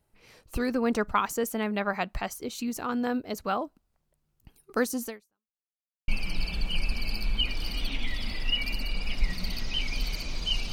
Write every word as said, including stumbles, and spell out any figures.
through the winter process, and I've never had pest issues on them as well. Versus there's